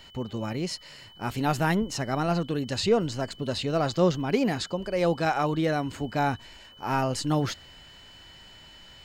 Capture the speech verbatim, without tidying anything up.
portuaris. A finals d'any s'acaben les autoritzacions d'explotació de les dues marines. Com creieu que hauria d'enfocar els nous